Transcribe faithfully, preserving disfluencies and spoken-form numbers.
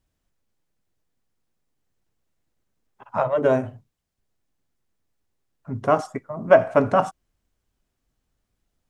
Ah, ma dai, fantastico. Beh, fantastico.